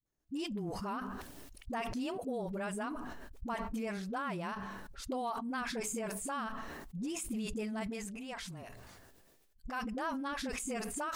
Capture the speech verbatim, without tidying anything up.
и духа, таким образом подтверждая, что наши сердца действительно безгрешны. Когда в наших сердцах